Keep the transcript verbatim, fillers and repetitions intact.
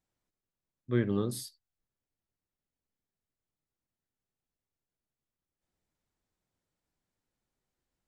Buyurunuz.